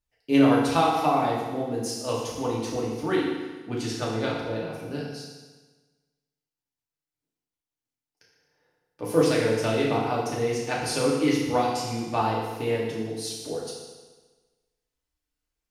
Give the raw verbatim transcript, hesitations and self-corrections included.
in our top five moments of twenty twenty-three, which is coming up right after this. But first, I got to tell you about how today's episode is brought to you by FanDuel Sports.